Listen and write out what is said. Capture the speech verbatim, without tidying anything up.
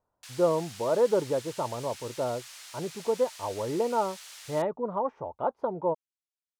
एकदम बरे दर्ज्याचें सामान वापरतास आनी तुका तें आवडलें ना हें आयकून हांव शॉकाद सामको.